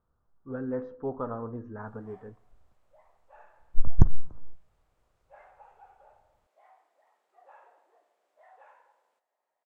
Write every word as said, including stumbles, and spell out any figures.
Well, let's poke around his lab a little.